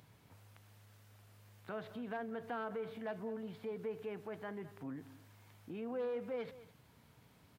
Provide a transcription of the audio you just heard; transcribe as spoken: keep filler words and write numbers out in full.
Tos qui va me tomber sur la goule, il s'est béqué pour un nœud de poule. Il est